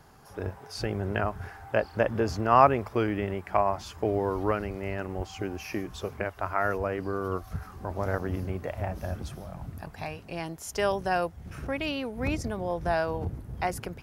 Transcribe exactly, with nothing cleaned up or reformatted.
the semen. Now, that, that does not include any costs for running the animals through the chute. So if you have to hire labor or, or whatever, you need to add that as well. Okay, and still though, pretty reasonable though, as compared